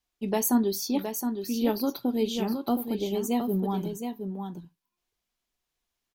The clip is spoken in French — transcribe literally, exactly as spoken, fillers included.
Du bassin de Syrte, plusieurs autres régions offrent des réserves moindres.